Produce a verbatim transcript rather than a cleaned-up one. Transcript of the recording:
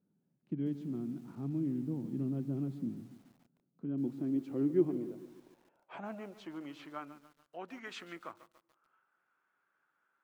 기도했지만 아무 일도 일어나지 않았습니다. 그러자 목사님이 절규합니다. 하나님, 지금 이 시간 어디 계십니까?